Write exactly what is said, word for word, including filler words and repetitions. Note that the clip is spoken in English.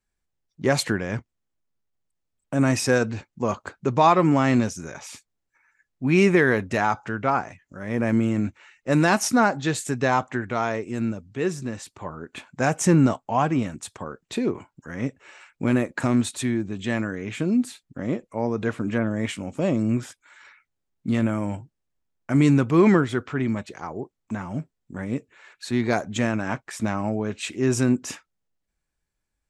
yesterday. And I said, look, the bottom line is this. We either adapt or die, right? I mean, and that's not just adapt or die in the business part. That's in the audience part too, right? When it comes to the generations, right? All the different generational things, you know, I mean, the boomers are pretty much out now, right? So you got Gen X now, which isn't,